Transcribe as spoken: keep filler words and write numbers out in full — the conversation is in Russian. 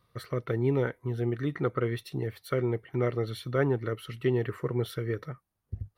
Посла Танина незамедлительно провести неофициальное пленарное заседание для обсуждения реформы Совета.